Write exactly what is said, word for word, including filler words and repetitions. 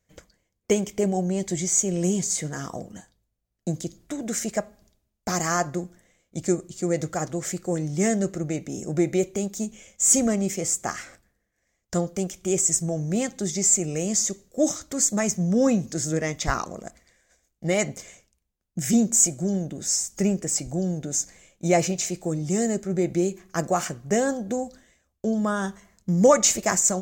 Tem que ter momentos de silêncio na aula, em que tudo fica parado e que, o, e que o educador fica olhando para o bebê. O bebê tem que se manifestar. Então tem que ter esses momentos de silêncio curtos, mas muitos durante a aula, né? vinte segundos, trinta segundos, e a gente fica olhando para o bebê, aguardando uma modificação